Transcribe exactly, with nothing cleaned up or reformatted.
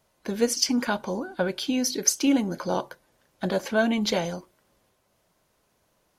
The visiting couple are accused of stealing the clock and are thrown in jail.